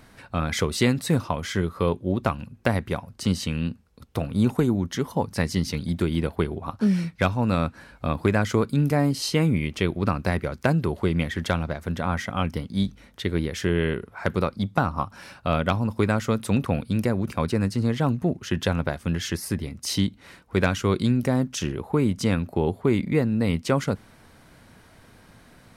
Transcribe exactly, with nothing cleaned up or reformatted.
呃，首先最好是和五党代表进行统一会晤之后再进行一对一的会晤哈。嗯，然后呢，呃，回答说应该先与这个五党代表单独会面，是占了百分之二十二点一，这个也是还不到一半哈。呃，然后呢，回答说总统应该无条件的进行让步，是占了百分之十四点七。回答说应该只会见国会院内交涉。